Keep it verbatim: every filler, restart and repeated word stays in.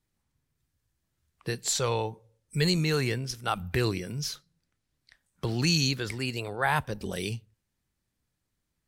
that so many millions, if not billions, believe is leading rapidly